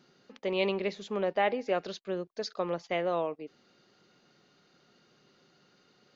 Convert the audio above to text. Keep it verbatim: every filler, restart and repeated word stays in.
obtenien ingressos monetaris i altres productes com la seda o el vidre.